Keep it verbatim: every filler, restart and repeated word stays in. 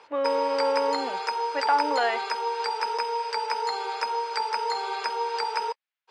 มึงไม่ต้องเลย